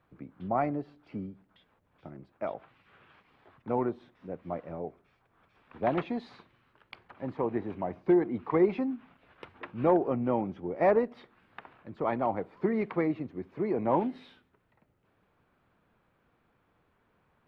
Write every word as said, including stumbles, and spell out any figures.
be minus T times L. Notice that my L vanishes, and so this is my third equation. No unknowns were added, and so I now have three equations with three unknowns.